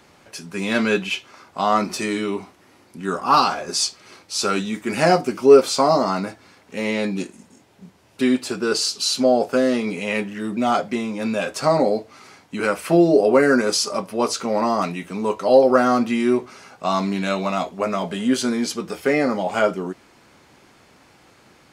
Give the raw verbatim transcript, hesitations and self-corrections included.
the image onto your eyes. So you can have the glyphs on, and due to this small thing and you not being in that tunnel, you have full awareness of what's going on. You can look all around you. Um, you know, when I when I'll be using these with the Phantom, I'll have the